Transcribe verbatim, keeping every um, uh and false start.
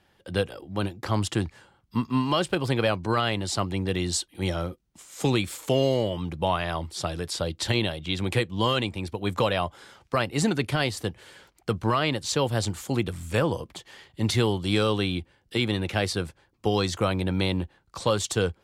that when it comes to m- most people think of our brain as something that is, you know, fully formed by our, say, let's say teenage years, and we keep learning things, but we've got our brain. Isn't it the case that the brain itself hasn't fully developed until the early, even in the case of boys growing into men, close to